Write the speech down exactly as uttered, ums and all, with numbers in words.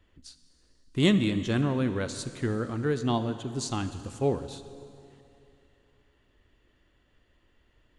The Indian generally rests secure under his knowledge of the signs of the forest.